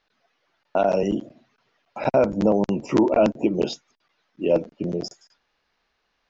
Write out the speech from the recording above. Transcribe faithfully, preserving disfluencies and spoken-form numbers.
I have known true alchemists, the alchemists.